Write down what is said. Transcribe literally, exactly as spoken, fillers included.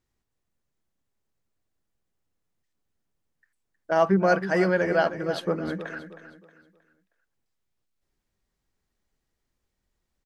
काफी मार खाई हो, मैं लग रहा है आपने बचपन में।